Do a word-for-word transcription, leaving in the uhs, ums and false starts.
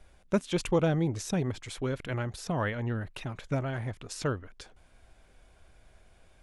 That's just what I mean to say, Mister Swift, and I'm sorry on your account that I have to serve it.